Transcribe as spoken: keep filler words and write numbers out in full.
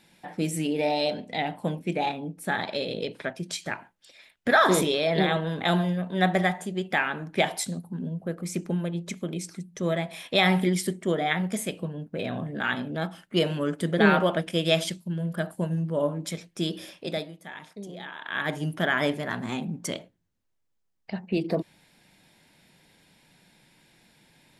acquisire eh, confidenza e praticità. Però sì, Sì, è una, in- un- è un- una bella attività, mi piacciono comunque questi pomeriggi con l'istruttore e anche l'istruttore, anche se comunque è online, no? Lui è molto bravo mm, perché riesce comunque a coinvolgerti ed aiutarti mm, a- ad imparare veramente. capito.